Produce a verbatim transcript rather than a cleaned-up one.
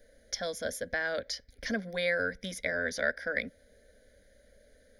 tells us about kind of where these errors are occurring.